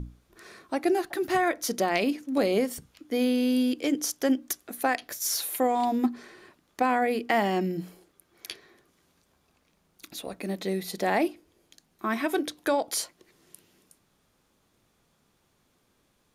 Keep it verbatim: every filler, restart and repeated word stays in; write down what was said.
I'm going to compare it today with the Instant Effects from Barry M. That's what I'm going to do today. I haven't got